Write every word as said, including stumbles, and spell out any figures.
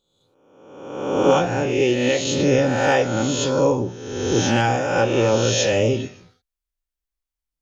What have you next to him five months ago was now at the other side.